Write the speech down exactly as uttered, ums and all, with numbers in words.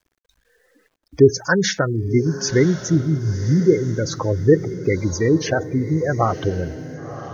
Des Anstandes willen zwängt sie ihn wieder in das Korsett der gesellschaftlichen Erwartungen.